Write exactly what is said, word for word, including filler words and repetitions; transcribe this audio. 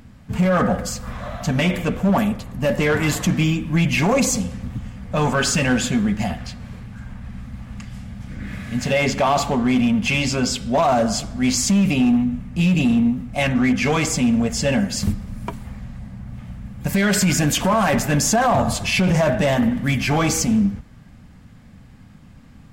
parables to make the point that there is to be rejoicing over sinners who repent. In today's gospel reading, Jesus was receiving, eating, and rejoicing with sinners. The Pharisees and scribes themselves should have been rejoicing